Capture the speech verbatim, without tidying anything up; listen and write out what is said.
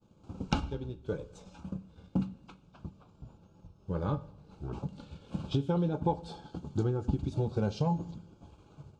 cabinet de toilette. Voilà. J'ai fermé la porte de manière à ce qu'il puisse montrer la chambre.